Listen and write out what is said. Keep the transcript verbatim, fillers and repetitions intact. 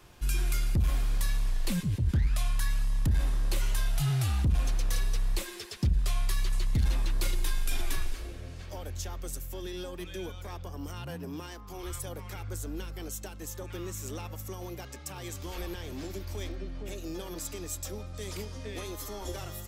Choppers are fully loaded, do it proper. I'm hotter than my opponents. Tell the coppers I'm not gonna stop this doping. This is lava flowing, got the tires glowing, I am moving quick. Hating on them, skin is too thick. Waiting for them, gotta